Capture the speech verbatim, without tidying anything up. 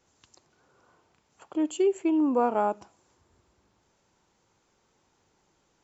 включи фильм борат